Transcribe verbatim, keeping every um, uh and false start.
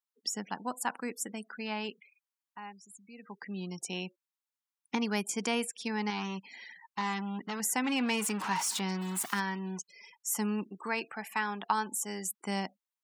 of like WhatsApp groups that they create. Um, so it's a beautiful community. Anyway, today's Q and A, um, there were so many amazing questions and some great profound answers that